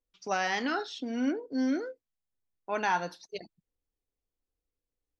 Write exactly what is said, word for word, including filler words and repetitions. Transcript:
Planos? Hum, hum, ou nada de especial?